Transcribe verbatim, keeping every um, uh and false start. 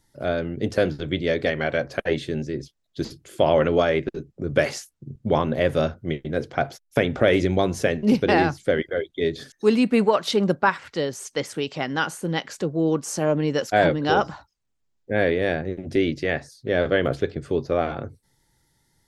Um, in terms of video game adaptations, it's just far and away the, the best one ever. I mean, that's perhaps faint praise in one sense, yeah. but it is very, very good. Will you be watching the BAFTAs this weekend? That's the next awards ceremony that's oh, coming up. Oh, yeah, indeed. Yes. Yeah, very much looking forward to that.